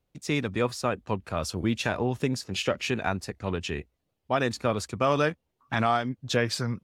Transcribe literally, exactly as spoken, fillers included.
team of the Offsite Podcast, where we chat all things construction and technology. My name is Carlos Caballo. And I'm Jason